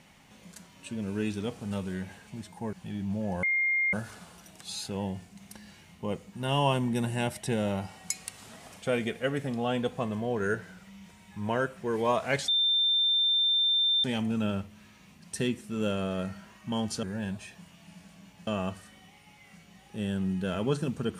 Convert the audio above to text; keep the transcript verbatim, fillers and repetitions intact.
So we're going to raise it up another, at least quarter, maybe more. So, but now I'm going to have to try to get everything lined up on the motor. Mark where, well, actually I'm going to take the mounts of the wrench off. And uh, I was going to put a